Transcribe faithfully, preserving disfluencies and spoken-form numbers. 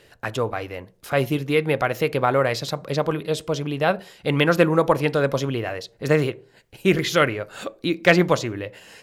a Joe Biden. Five thirty eight me parece que valora esa, esa, esa posibilidad en menos del uno por ciento de posibilidades. Es decir, irrisorio y casi imposible.